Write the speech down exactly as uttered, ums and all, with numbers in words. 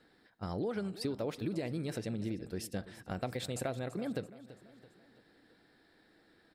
ложен в силу того, что люди, они не совсем индивиды. То есть там, конечно, есть разные аргументы.